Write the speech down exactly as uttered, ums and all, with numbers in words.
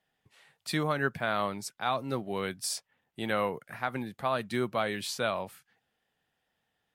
two hundred pounds out in the woods, you know, having to probably do it by yourself.